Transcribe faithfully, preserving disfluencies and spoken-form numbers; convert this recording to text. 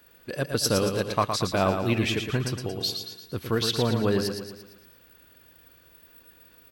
episode that talks about leadership principles. The first one was